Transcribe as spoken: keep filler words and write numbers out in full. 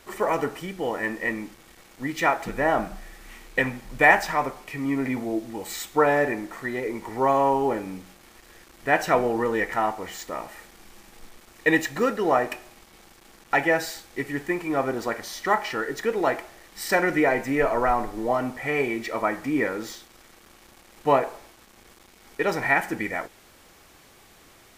for other people and, and reach out to them. And that's how the community will, will spread and create and grow, and that's how we'll really accomplish stuff. And it's good to, like, I guess if you're thinking of it as like a structure, it's good to like center the idea around one page of ideas, but it doesn't have to be that way.